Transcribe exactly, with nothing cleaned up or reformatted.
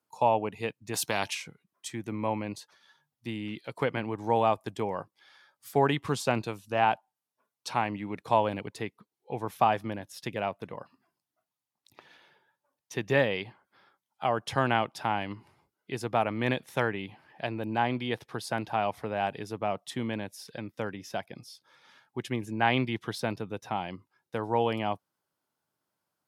call would hit dispatch to the moment the equipment would roll out the door. forty percent of that time you would call in, it would take over five minutes to get out the door. Today, our turnout time is about a minute thirty, and the ninetieth percentile for that is about two minutes and thirty seconds, which means ninety percent of the time they're rolling out